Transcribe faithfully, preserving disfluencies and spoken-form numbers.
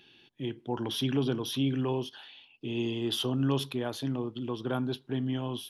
eh, por los siglos de los siglos, eh, son los que hacen lo, los grandes premios